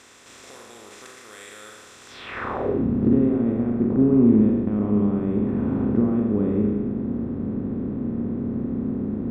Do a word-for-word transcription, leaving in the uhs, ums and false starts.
portable refrigerator. Today I have the cooling unit out on my driveway.